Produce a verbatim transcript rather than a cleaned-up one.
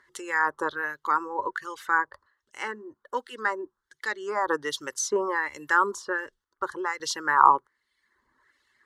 Theater uh, kwamen we ook heel vaak. En ook in mijn carrière, dus met zingen en dansen, begeleiden ze mij al.